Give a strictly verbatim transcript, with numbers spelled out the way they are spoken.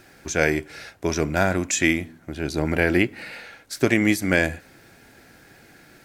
už aj v Božom náručí, že zomreli, s ktorými sme